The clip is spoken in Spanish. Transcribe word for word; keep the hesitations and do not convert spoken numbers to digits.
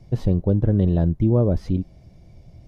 Se encuentran en la antigua basílica.